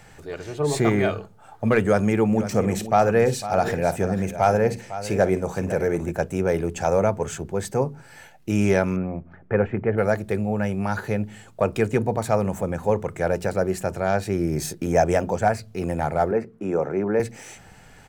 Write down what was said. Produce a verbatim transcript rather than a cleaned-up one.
¿Eso lo hemos sí. cambiado? Hombre, yo admiro mucho a mis padres, a la generación de mis padres, sigue habiendo gente reivindicativa y luchadora, por supuesto, y, um, pero sí que es verdad que tengo una imagen, cualquier tiempo pasado no fue mejor, porque ahora echas la vista atrás y, y habían cosas inenarrables y horribles.